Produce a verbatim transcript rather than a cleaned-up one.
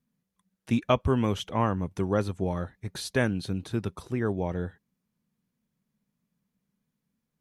The uppermost arm of the reservoir extends into the Clearwater.